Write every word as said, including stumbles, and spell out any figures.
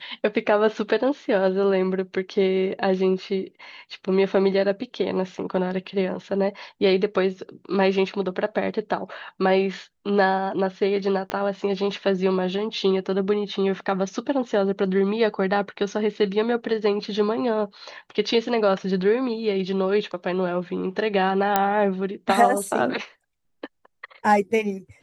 Eu ficava super ansiosa, eu lembro, porque a gente, tipo, minha família era pequena, assim, quando eu era criança, né? E aí depois mais gente mudou pra perto e tal. Mas na, na ceia de Natal, assim, a gente fazia uma jantinha toda bonitinha. Eu ficava super ansiosa pra dormir e acordar, porque eu só recebia meu presente de manhã. Porque tinha esse negócio de dormir, e aí de noite Papai Noel vinha entregar na árvore e tal, sabe? Assim. Ai, Teri.